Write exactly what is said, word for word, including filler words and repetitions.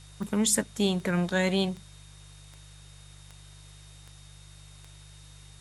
ما كانوش ثابتين، كانوا متغيرين.